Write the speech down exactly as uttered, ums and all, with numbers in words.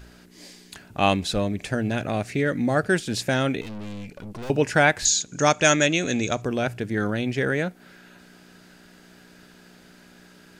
Um, so let me turn that off here. Markers is found in the Global Tracks drop-down menu in the upper left of your range area.